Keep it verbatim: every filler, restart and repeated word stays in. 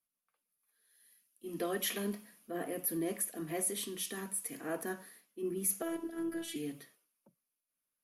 In Deutschland war er zunächst am Hessischen Staatstheater in Wiesbaden engagiert.